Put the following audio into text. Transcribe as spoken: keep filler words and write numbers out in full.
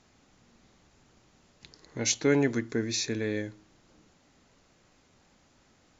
а что нибудь повеселее